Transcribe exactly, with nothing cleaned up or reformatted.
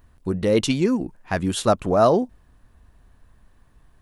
Good day to you. Have you slept well?